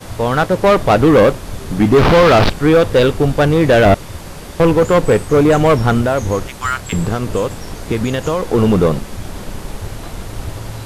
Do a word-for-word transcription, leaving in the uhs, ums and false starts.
কৰ্ণাটকৰ পাদুৰত বিদেশৰ ৰাষ্ট্ৰীয় তেল কোম্পানীৰ দ্বাৰা দখলগত পেট্ৰলিয়ামৰ ভাণ্ডাৰ ভৰ্তি কৰাৰ সিদ্ধান্তত কেবিনেটৰ অনুমোদন।